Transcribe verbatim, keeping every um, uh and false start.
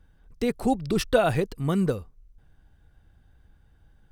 ते खूप दुष्ट आहेत मंद.